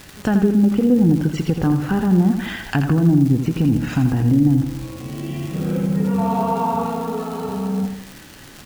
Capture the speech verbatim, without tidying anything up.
Tandorina kely aloha nataontsika tamin'ny farany alohana amin'izantsika ny fandalinana.